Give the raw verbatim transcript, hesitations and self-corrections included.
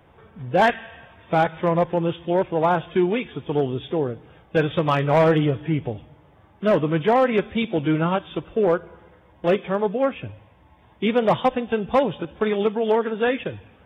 That fact thrown up on this floor for the last two weeks, it's a little distorted, that it's a minority of people. No, the majority of people do not support late-term abortion. Even the Huffington Post, it's a pretty liberal organization,